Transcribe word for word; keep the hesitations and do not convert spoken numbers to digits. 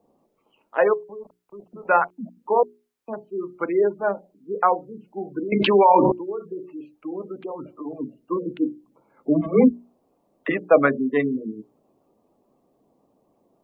Aí eu fui, fui estudar. Com a surpresa de, ao descobrir que o autor desse estudo, que é um, um estudo que o mundo cita, mas ninguém